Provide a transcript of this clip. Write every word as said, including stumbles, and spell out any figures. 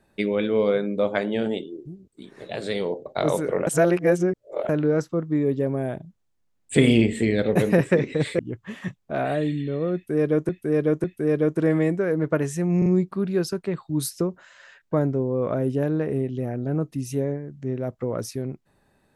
y vuelvo en dos años y, y me la llevo O a sea, otro lado. sale en casa, saludas por videollamada. Sí, sí, de repente sí. Yo, ay, no, pero, pero, pero tremendo. eh, Me parece muy curioso que justo cuando a ella le, eh, le dan la noticia de la aprobación,